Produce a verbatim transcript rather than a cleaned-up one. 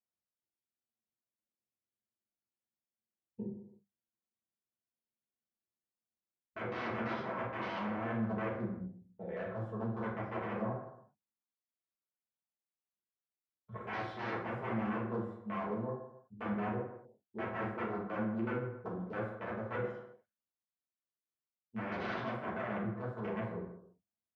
حاسس ان دلوقتي يعني حاسس ان انت دلوقتي صغيرة. مش حاسس ان يفضل مع بابا بالموضوع. وحاسس قدام ميلان في الكاس ثلاثة صفر. ما هو ده اللي حصل بقى، ما دي الكارثة اللي حصلت.